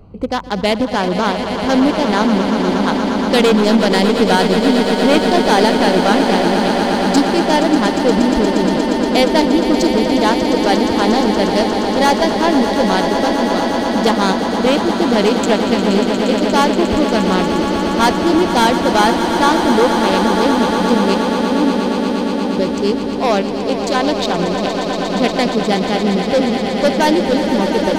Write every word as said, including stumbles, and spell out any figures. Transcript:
का अवैध कारोबार थमने का नाम नहीं ले रहा। कड़े नियम बनाने के बाद भी रेत का काला कारोबार जारी है, जिसके कारण हादसे भी हो रहे हैं। ऐसा ही कुछ बीती रात कोतवाली थाना अंतर्गत राताखार मुख्य मार्ग पर हुआ, जहां रेत से भरे ट्रैक्टर ने एक कार को ठोकर मार दी। हादसे में कार सवार सात लोग घायल हुए हैं, जिनमें बच्चे और एक चालक शामिल है। घटना की जानकारी मिलते ही कोतवाली पुलिस मौके पर